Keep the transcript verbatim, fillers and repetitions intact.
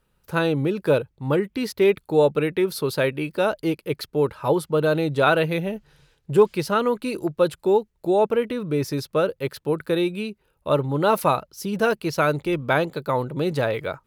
संस्थाएँ मिलकर multi state cooperative society का एक एक्सपोर्ट हाउस बनाने जा रहे हैं, जो किसानों की उपज को कोऑपरेटिव बेसिस पर एक्सपोर्ट करेगी और मुनाफ़ा सीधा किसान के बैंक अकाउंट में जाएगा।